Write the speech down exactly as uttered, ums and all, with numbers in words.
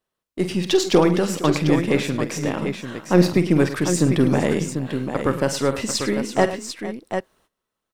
If you've just joined us on Communication Mixdown, I'm speaking with Kristin Du Mez, a professor of history at